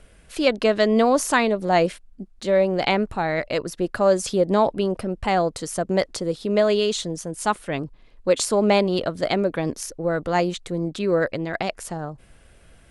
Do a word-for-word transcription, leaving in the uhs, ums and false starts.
If he had given no sign of life during the empire, it was because he had not been compelled to submit to the humiliations and suffering which so many of the immigrants were obliged to endure in their exile.